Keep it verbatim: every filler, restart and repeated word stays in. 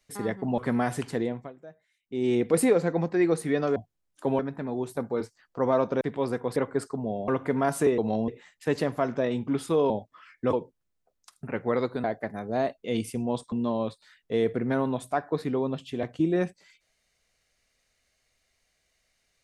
sería Ujú. como que más echaría en falta. Y pues sí, o sea, como te digo, si bien obvio- como obviamente me gusta pues probar otros tipos de cosas, creo que es como lo que más se, como se echa en falta, e incluso lo recuerdo que en Canadá e hicimos unos, eh, primero unos tacos y luego unos chilaquiles